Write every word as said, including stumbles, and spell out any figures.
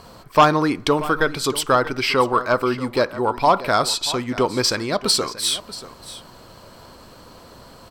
Finally, don't forget to subscribe to the show wherever you get your podcasts so you don't miss any episodes.